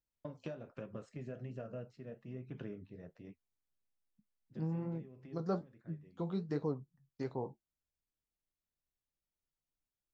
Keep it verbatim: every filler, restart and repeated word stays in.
तो क्या लगता है, बस की जर्नी ज्यादा अच्छी रहती है कि ट्रेन की रहती है? जो हम्म, सीनरी होती है वो मतलब, उसमें दिखाई देगी। क्योंकि देखो देखो